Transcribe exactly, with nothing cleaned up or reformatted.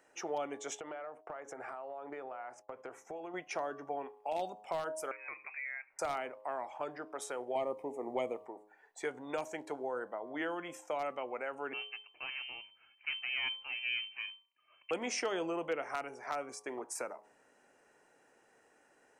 Each one, it's just a matter of price and how long they last, but they're fully rechargeable, and all the parts that are inside are one hundred percent waterproof and weatherproof, so you have nothing to worry about. We already thought about whatever it is. Let me show you a little bit of how, to, how this thing would set up.